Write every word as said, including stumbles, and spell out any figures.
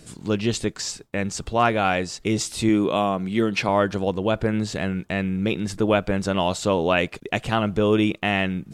logistics and supply guys is to um, you're in charge of all the weapons and, and maintenance of the weapons, and also like accountability and